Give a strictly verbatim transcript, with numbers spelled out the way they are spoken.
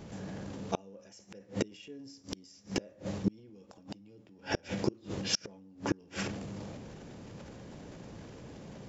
Our expectations is that we will continue to have good, strong growth.